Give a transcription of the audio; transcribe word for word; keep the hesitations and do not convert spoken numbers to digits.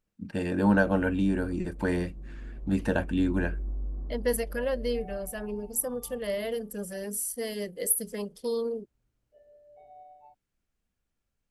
de, de una con los libros y después viste las películas. Empecé con los libros, a mí me gusta mucho leer, entonces eh, Stephen King